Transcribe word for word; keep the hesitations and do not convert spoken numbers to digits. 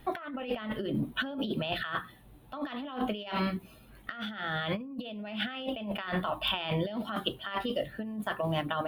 ต้องการบริการอื่นเพิ่มอีกไหมคะต้องการให้เราเตรียมอาหารเย็นไว้ให้เป็นการตอบแทนเรื่องความผิดพลาดที่เกิดขึ้นจากโรงแรมเราไหม